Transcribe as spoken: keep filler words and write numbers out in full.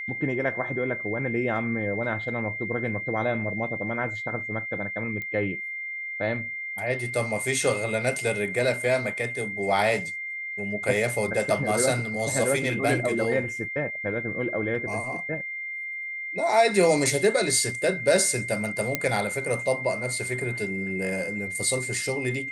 ممكن يجي لك واحد يقول لك هو انا ليه يا عم، وانا عشان انا مكتوب راجل مكتوب عليا مرمطه، طب ما انا عايز اشتغل في مكتب انا كمان متكيف. فاهم؟ عادي، طب ما في شغلانات للرجاله فيها مكاتب وعادي بس ومكيفه وده، بس طب احنا دلوقتي مثلا بس احنا موظفين دلوقتي بنقول البنك الاولويه دول. للستات، احنا دلوقتي بنقول الاولويه تبقى اه للستات. لا عادي، هو مش هتبقى للستات بس، انت ما انت ممكن على فكره تطبق نفس فكره ال- الانفصال في الشغل دي.